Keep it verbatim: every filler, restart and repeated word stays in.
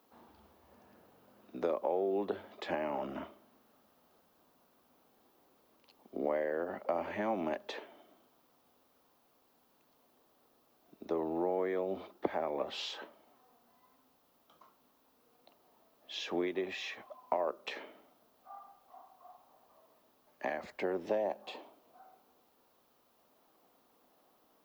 The old town. Wear a helmet. The royal palace. Swedish art. After that,